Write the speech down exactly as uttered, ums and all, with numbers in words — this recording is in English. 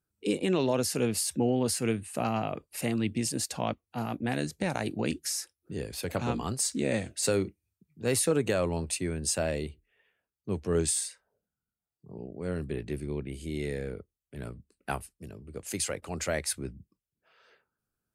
in a lot of sort of smaller sort of uh, family business type uh, matters, about eight weeks. Yeah, so a couple um, of months. Yeah. So they sort of go along to you and say, look, Bruce, we're in a bit of difficulty here. You know, our, you know, we've got fixed rate contracts with